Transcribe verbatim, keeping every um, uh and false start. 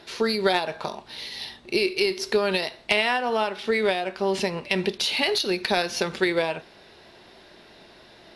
free radical. It's going to add a lot of free radicals and, and potentially cause some free radicals.